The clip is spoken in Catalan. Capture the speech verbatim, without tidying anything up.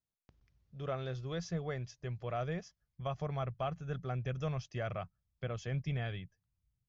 Durant les dues següents temporades va formar part del planter donostiarra, però sent inèdit.